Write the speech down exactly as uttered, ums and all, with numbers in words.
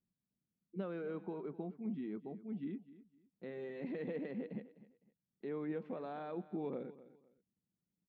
Não, eu, eu, co- eu confundi, eu confundi. É, eu ia falar o Corra.